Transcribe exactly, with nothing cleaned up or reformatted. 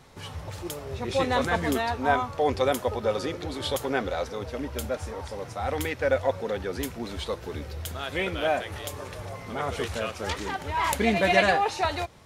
És, és itt, nem, nem, ült, nem pont ha nem kapod el az impulzust, akkor nem ráz, de hogyha mit beszél a szaladsz három méterre, akkor adja az impulzust, akkor üt. Sprintbe! Másodpercenként. Sprintbe, gyere!